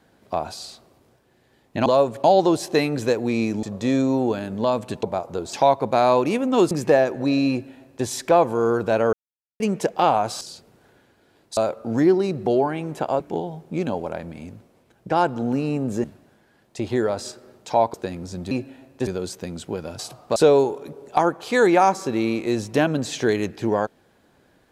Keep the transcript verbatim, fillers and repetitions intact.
us. And I love all those things that we do and love to talk about, those talk about, even those things that we discover that are exciting to us, uh, really boring to other people. You know what I mean. God leans in to hear us talk things and do those things with us. But, so our curiosity is demonstrated through our